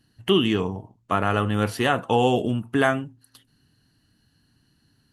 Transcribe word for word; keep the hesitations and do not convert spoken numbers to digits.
estudio para la universidad o un plan